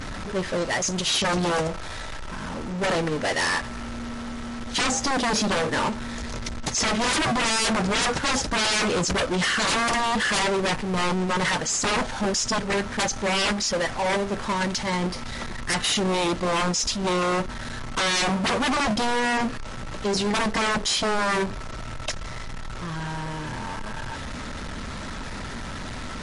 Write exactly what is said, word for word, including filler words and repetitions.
for you guys and just show you uh, what I mean by that. Just in case you don't know. So if you have a blog, a WordPress blog is what we highly, highly recommend. You want to have a self-hosted WordPress blog so that all of the content actually belongs to you. Um, what we're going to do is you're going to go to uh,